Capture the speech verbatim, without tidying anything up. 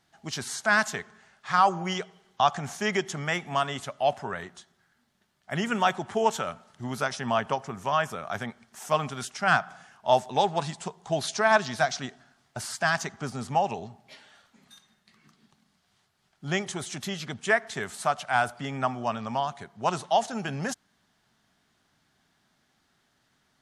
which is static, how we are configured to make money to operate. And even Michael Porter, who was actually my doctoral advisor, I think fell into this trap of a lot of what he t- calls strategy is actually a static business model linked to a strategic objective such as being number one in the market. What has often been missed